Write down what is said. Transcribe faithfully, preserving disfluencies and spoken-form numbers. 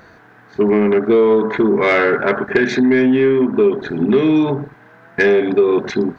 So we're going to go to our application menu, go to new, and go to